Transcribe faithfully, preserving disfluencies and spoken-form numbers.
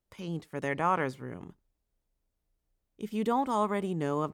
paint for their daughter's room. If you don't already know of